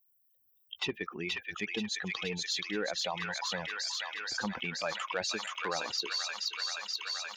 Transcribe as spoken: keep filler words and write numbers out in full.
Typically, victims complain of severe abdominal cramps, accompanied by progressive paralysis.